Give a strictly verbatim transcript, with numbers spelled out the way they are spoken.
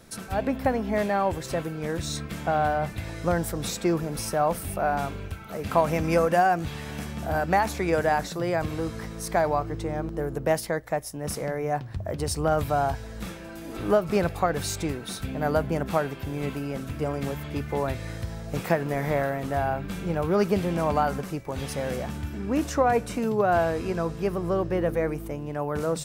I've been cutting hair now over seven years. Uh, learned from Stu himself. Um, I call him Yoda. I'm uh, Master Yoda, actually. I'm Luke Skywalker to him. They're the best haircuts in this area. I just love, uh, love being a part of Stu's, and I love being a part of the community and dealing with people and, and cutting their hair, and uh, you know, really getting to know a lot of the people in this area. We try to, uh, you know, give a little bit of everything. You know, we're a little